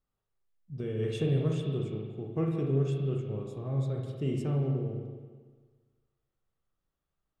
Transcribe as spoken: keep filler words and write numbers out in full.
네, 액션이 훨씬 더 좋고 퀄리티도 훨씬 더 좋아서 항상 기대 이상으로